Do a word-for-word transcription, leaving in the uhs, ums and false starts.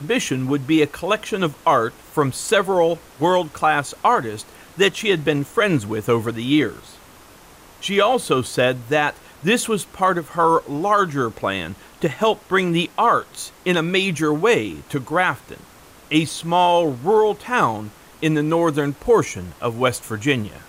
exhibition would be a collection of art from several world-class artists that she had been friends with over the years. She also said that this was part of her larger plan to help bring the arts in a major way to Grafton, a small rural town in the northern portion of West Virginia.